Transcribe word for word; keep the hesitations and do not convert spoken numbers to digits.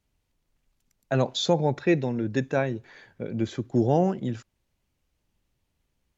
Alors, sans rentrer dans le détail, heu, de ce courant, il